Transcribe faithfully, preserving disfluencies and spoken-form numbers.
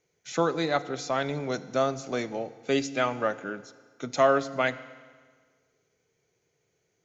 Shortly after signing with Dunn's label, Face Down Records, guitarist Mike